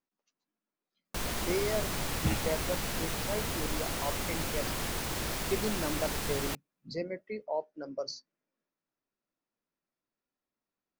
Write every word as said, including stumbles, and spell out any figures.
There, he developed a wide area of interest within number theory, geometry of numbers.